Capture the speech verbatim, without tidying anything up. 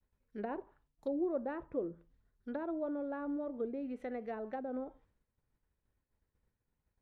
Ndar ko wuro dartol Ndar wono laamorgo leydi Sénégal gaɗano